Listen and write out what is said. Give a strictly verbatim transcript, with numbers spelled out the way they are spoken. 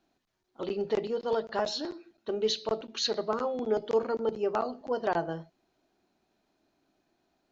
A l'interior de la casa també es pot observar una torre medieval quadrada.